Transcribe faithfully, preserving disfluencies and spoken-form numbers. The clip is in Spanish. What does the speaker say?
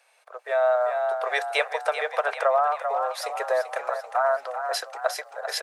propia, tus propios tiempos también para el trabajo, sin que te estén mandando, ese, así, ese